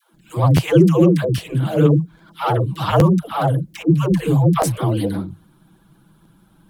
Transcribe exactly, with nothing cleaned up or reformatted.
ᱱᱚᱣᱟ ᱠᱷᱮᱞ ᱫᱚ ᱫᱚᱠᱠᱷᱤᱱ ᱟᱨᱚᱵ ᱟᱨ ᱵᱷᱟᱨᱚᱛ ᱟᱨ ᱛᱤᱵᱵᱚᱛ ᱨᱮᱦᱚᱸ ᱯᱟᱥᱱᱟᱣ ᱞᱮᱱᱟ।